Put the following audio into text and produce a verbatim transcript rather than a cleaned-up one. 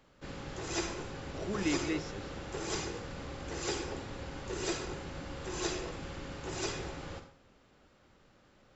Хули Иглесиас.